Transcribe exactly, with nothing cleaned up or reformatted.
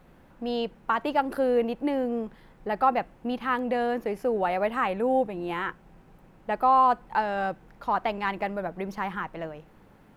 มีปาร์ตี้กลางคืนนิดนึงแล้วก็แบบมีทางเดินสวยๆเอาไว้ถ่ายรูปอย่างเงี้ยแล้วก็เอ่อขอแต่งงานกันบนแบบริมชายหาดไปเลย